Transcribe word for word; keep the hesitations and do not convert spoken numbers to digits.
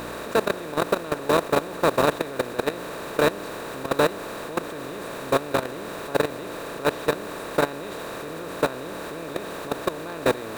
ಪ್ರಪಂಚದಲ್ಲಿ ಮಾತನಾಡುವ ಪ್ರಮುಖ ಭಾಷೆಗಳೆಂದರೆ French, malai, Portuguese, Bengali, Arabic, Russian, Spanish, Hindustani, English ಮತ್ತು ಮ್ಯಾಂಡರಿನ್.